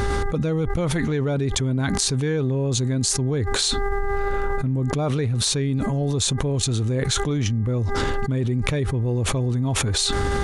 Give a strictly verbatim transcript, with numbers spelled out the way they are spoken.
but they were perfectly ready to enact severe laws against the Whigs, and would gladly have seen all the supporters of the Exclusion Bill made incapable of holding office.